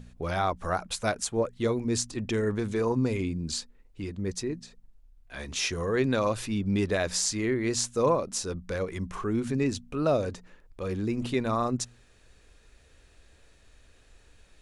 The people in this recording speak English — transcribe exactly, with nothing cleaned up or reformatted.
Well, perhaps that's what young Mister d'Urberville means, he admitted. And sure enough, he mid have serious thoughts about improving his blood by linking on to